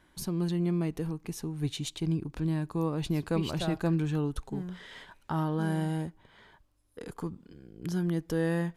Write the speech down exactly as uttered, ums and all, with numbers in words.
Samozřejmě mají ty holky jsou vyčištěný úplně jako až někam, až někam do žaludku. Hmm. Ale hmm. jako za mě to je